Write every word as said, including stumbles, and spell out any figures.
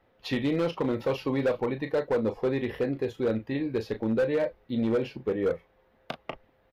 Chirinos comenzó su vida política cuando fue dirigente estudiantil de secundaria y nivel superior.